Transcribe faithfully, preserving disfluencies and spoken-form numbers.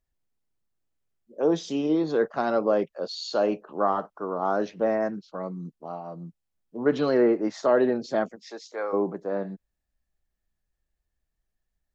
O Cs are kind of like a psych rock garage band from um originally they, they started in San Francisco, but then